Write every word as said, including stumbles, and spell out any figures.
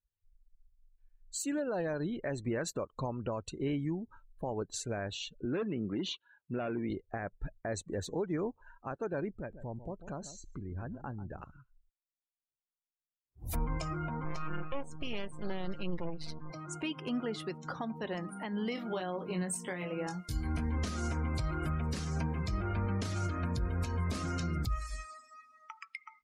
Sila layari sbs.com.au forward slash learn English melalui app S B S Audio atau dari platform podcast pilihan anda. S B S Learn English. Speak English with confidence and live well in Australia.